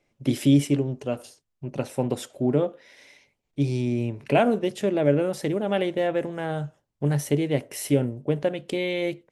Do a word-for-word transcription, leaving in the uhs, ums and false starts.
difícil, un, tras- un trasfondo oscuro. Y claro, de hecho, la verdad no sería una mala idea ver una, una serie de acción. Cuéntame qué,